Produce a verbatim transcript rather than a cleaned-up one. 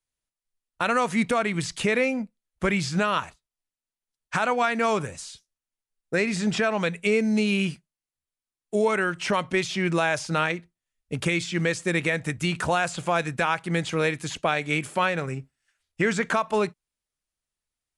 I don't know if you thought he was kidding, but he's not. How do I know this? Ladies and gentlemen, in the order Trump issued last night, in case you missed it again, to declassify the documents related to Spygate, finally, here's a couple of